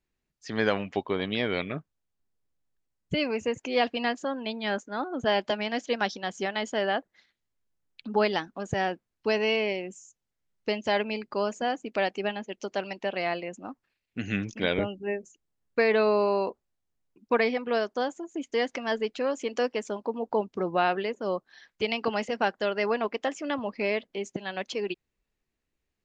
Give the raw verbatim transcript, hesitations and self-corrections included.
Sí me da un poco de miedo, ¿no? Sí, pues es que al final son niños, ¿no? O sea, también nuestra imaginación a esa edad vuela, o sea, puedes pensar mil cosas y para ti van a ser totalmente reales, ¿no? Ujú, claro. Entonces, pero, por ejemplo, todas esas historias que me has dicho, siento que son como comprobables o tienen como ese factor de, bueno, ¿qué tal si una mujer este, en la noche